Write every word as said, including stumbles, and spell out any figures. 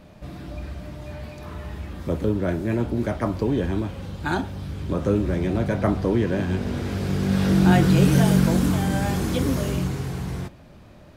Bà Tương rồi nghe nó cũng cả trăm tuổi vậy hả má? Hả? Bà Tương rồi nghe nói cả trăm tuổi vậy đó hả? À, chị cũng uh, chín mươi.